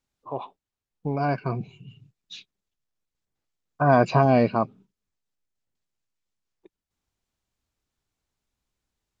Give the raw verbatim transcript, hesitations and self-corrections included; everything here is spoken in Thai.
โอ้ได้ครับอ่าใช่ครับ